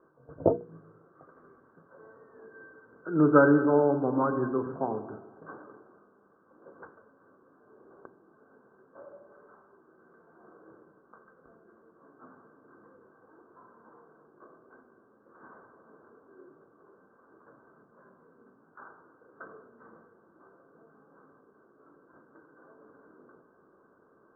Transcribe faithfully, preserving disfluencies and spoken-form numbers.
Nous arrivons au moment des offrandes.